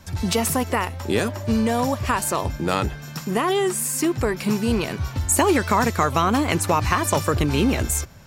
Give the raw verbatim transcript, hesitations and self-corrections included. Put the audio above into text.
Just like that. Yeah. No hassle. None. That is super convenient. Sell your car to Carvana and swap hassle for convenience.